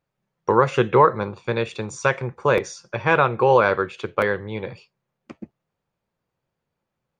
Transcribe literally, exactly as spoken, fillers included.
Borussia Dortmund finished in second place, ahead on goal average to Bayern Munich.